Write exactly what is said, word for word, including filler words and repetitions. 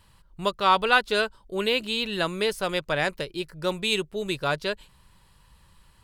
मकाबला च उ'नें गी लम्मे समें परैंत्त इक गंभीर भूमिका च